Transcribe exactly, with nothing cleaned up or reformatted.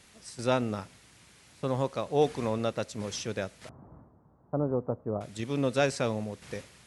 スザンナ、その他多くの女たちも一緒であった。彼女たちは自分の財産を持って